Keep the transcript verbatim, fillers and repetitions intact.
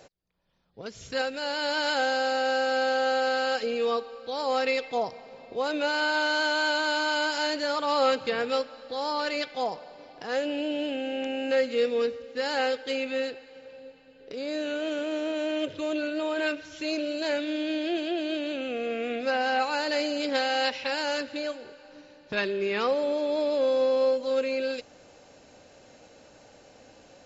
والسماء والطارق وما أدراك ما الطارق النجم الثاقب إن كل نفس لما عليها حافظ فلينظر